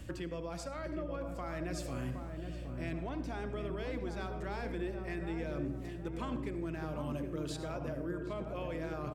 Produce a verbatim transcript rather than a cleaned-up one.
T-Bubble. I said, all right, you know what? Fine, that's fine. And one time, Brother Ray was out driving it, and the um, the pumpkin went out on it, Bro Scott, that rear pump. Oh, yeah.